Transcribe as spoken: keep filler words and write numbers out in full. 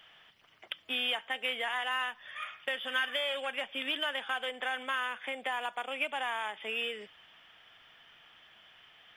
y hasta que ya la personal de Guardia Civil no ha dejado entrar más gente a la parroquia para seguir